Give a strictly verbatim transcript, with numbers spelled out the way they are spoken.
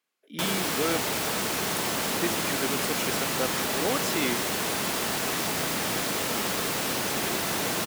І в тисяча дев'ятсот шістдесят першому році